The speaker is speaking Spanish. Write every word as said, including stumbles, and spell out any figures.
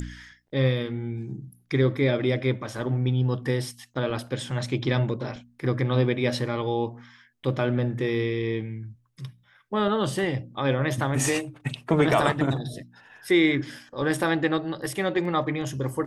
Eh, creo que habría que pasar un mínimo test para las personas que quieran votar. Creo que no debería ser algo totalmente... Bueno, no lo sé. A ver, honestamente, Es complicado. honestamente no lo sé. Sí, honestamente no, no- es que no tengo una opinión súper fuerte.